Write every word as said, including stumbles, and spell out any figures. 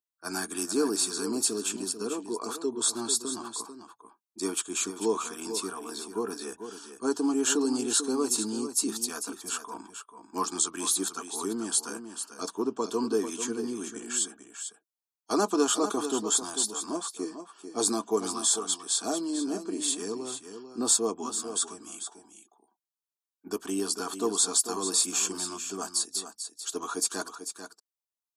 Она огляделась и заметила через дорогу автобусную остановку. Девочка еще плохо ориентировалась в городе, поэтому решила не рисковать и не идти в театр пешком. Можно забрести в такое место, откуда потом до вечера не выберешься. Она подошла к автобусной остановке, ознакомилась с расписанием и присела на свободную скамейку. До приезда автобуса оставалось еще минут двадцать, чтобы хоть как-то